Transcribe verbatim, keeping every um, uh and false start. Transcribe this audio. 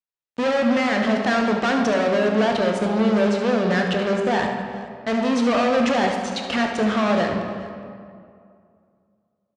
The old man had found a bundle of old letters in Nemo's room after his death, and these were all addressed to Captain Haldon.